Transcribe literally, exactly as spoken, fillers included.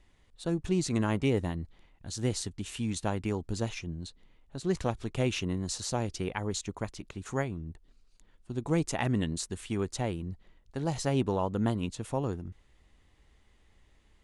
So pleasing an idea, then, as this of diffused ideal possessions has little application in a society aristocratically framed, for the greater eminence the few attain, the less able are the many to follow them.